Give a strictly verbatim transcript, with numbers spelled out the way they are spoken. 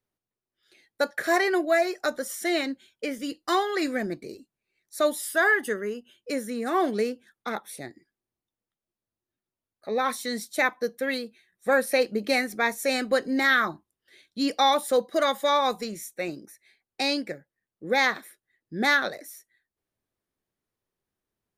The cutting away of the sin is the only remedy. So surgery is the only option. Colossians chapter three, verse eight begins by saying, but now ye also put off all these things, anger, wrath, malice,